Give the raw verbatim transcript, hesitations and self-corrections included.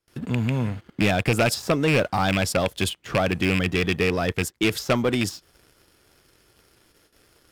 Mm-hmm. Yeah, because that's something that I myself just try to do in my day-to-day life is if somebody's